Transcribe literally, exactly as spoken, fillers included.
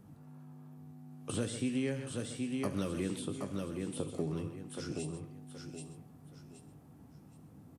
Засилье, засилье, обновленцев, обновленцев, церковной жизни.